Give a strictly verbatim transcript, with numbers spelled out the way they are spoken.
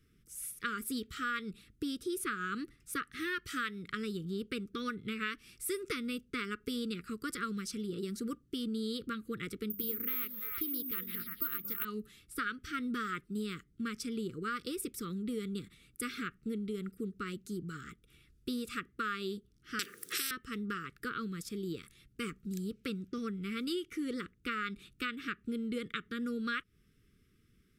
อ่า สี่พัน ปีที่สามสัก ห้าพัน อะไรอย่างนี้เป็นต้นนะคะซึ่งแต่ในแต่ละปีเนี่ยเขาก็จะเอามาเฉลี่ยอย่างสมมุติปีนี้บางคนอาจจะเป็นปีแรกที่มีการหักก็อาจจะเอา สามพัน บาทเนี่ยมาเฉลี่ยว่าเอ๊ะสิบสองเดือนเนี่ยจะหักเงินเดือนคุณไปกี่บาทปีถัดไปหัก ห้าพัน บาทก็เอามาเฉลี่ยแบบนี้เป็นต้นนะคะนี่คือหลักการการหักเงินเดือนอัตโนมัติ